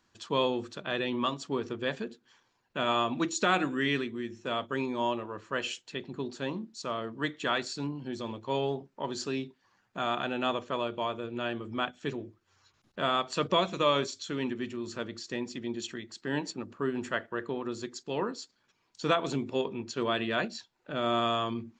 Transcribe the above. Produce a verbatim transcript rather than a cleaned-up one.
twelve to eighteen months worth of effort, um, which started really with uh, bringing on a refreshed technical team. So Rick Jason, who's on the call, obviously, uh, and another fellow by the name of Matt Fittle. Uh, so both of those two individuals have extensive industry experience and a proven track record as explorers. So that was important to eighty-eight. Um,